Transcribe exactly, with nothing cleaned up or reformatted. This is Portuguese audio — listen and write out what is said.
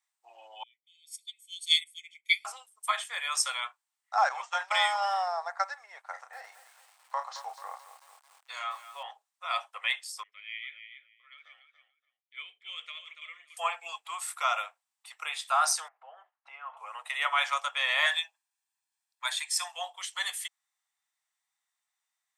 Se não for usar ele fora de casa, não faz diferença, né? Ah, eu uso ele na, na academia, cara. E aí? Qual que eu sou, bro? É, bom, é, também estou. Eu, pô, tava procurando um fone Bluetooth, cara, que prestasse um bom tempo. Eu não queria mais J B L, mas tinha que ser um bom custo-benefício.